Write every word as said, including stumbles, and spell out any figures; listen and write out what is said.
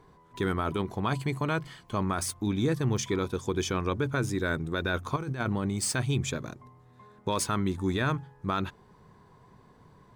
که به مردم کمک می‌کند تا مسئولیت مشکلات خودشان را بپذیرند و در کار درمانی سهیم شوند. باز هم می‌گویم من